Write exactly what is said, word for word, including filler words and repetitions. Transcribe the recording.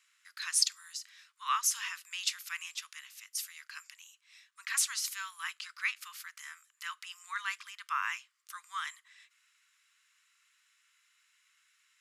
Your customers will also have major financial benefits for your company. When customers feel like you're grateful for them, they'll be more likely to buy, for one,